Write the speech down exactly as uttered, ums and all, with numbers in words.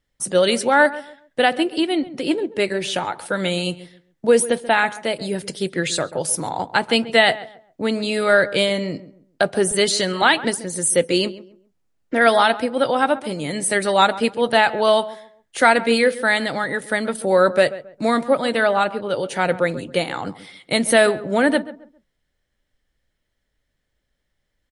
responsibilities were. But I think even the even bigger shock for me was the fact that you have to keep your circle small. I think that when you are in a position like Miss Mississippi, there are a lot of people that will have opinions. There's a lot of people that will try to be your friend that weren't your friend before. But more importantly, there are a lot of people that will try to bring you down. And so one of the